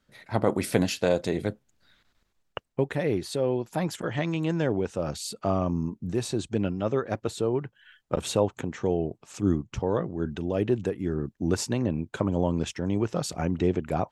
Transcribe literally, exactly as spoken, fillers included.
how about we finish there, David? Okay, so thanks for hanging in there with us. Um, this has been another episode of Self-Control Through Torah. We're delighted that you're listening and coming along this journey with us. I'm David Gottlieb.